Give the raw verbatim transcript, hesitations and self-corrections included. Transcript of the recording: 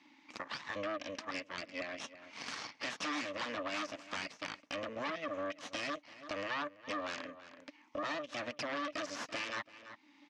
for one hundred twenty-five years. This time you learn the ways of Flagstaff, and the more you stay, the more you learn. World Observatory is a stand-up